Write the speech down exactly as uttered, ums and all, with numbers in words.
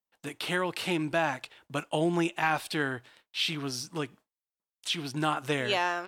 that Carol came back, but only after she was like, she was not there. Yeah.